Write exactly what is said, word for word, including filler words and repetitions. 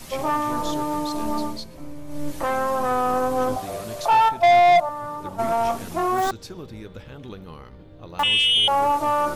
changing circumstances. Should the unexpected happen, the reach and versatility of the handling arm allows for